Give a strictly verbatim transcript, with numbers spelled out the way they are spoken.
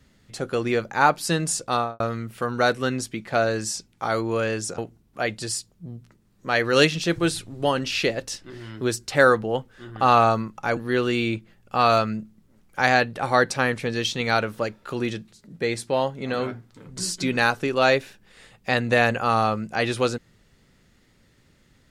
took a leave of absence um, from Redlands because I was, I just, my relationship was one shit. Mm-hmm. It was terrible. Mm-hmm. Um, I really, um, I had a hard time transitioning out of like collegiate baseball, you know, okay. student athlete life. And then um, I just wasn't